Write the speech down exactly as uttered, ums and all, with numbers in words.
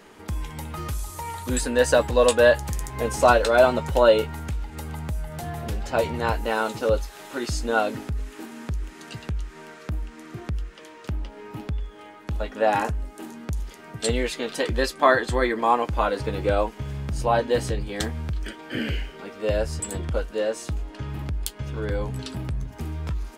Loosen this up a little bit and slide it right on the plate. And then tighten that down until it's pretty snug. Like that. Then you're just going to take, this part is where your monopod is going to go. Slide this in here, like this, and then put this through.